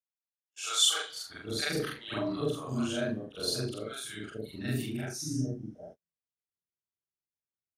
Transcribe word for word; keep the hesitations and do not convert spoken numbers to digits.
Je souhaite que nous exprimions notre homogène de cette mesure inefficace.